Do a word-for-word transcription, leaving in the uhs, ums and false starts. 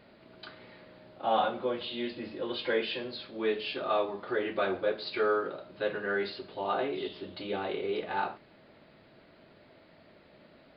Uh, I'm going to use these illustrations which uh, were created by Webster Veterinary Supply. It's a D I A app.